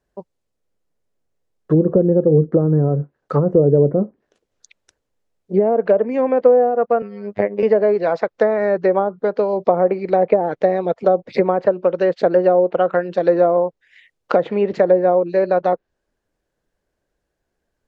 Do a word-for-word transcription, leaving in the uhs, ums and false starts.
Tour करने का तो बहुत प्लान है यार। कहाँ चला जाए बता। यार गर्मियों में तो यार अपन ठंडी जगह ही जा सकते हैं। दिमाग पे तो पहाड़ी इलाके आते हैं, मतलब हिमाचल प्रदेश चले जाओ, उत्तराखंड चले जाओ, कश्मीर चले जाओ, लेह लद्दाख।